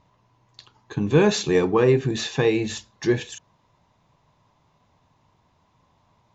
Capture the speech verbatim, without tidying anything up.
Conversely, a wave whose phase drifts